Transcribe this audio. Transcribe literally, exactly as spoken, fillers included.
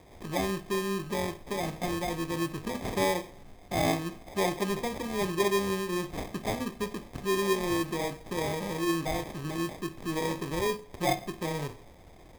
ranking that uh, standard is going to fit. So, um, so conversation was getting with becoming pretty clear that uh, in that managed to create a very practical